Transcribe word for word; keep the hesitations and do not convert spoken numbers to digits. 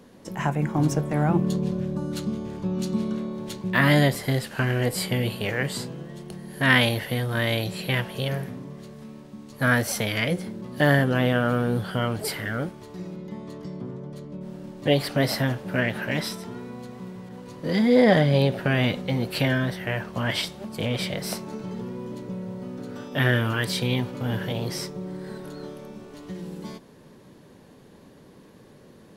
having homes of their own. I lived in this apartment two years. I feel like happier, not sad, in my own hometown. Makes myself breakfast. Then I put it in the counter, wash dishes, and watching movies.